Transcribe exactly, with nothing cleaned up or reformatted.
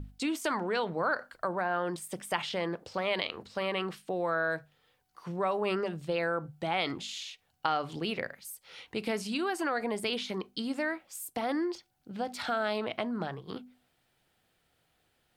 do some real work around succession planning, planning for growing their bench of leaders. Because you as an organization either spend the time and money